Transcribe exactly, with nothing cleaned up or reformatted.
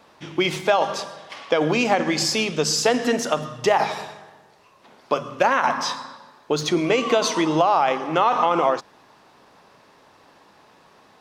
We felt that we had received the sentence of death, but that was to make us rely not on our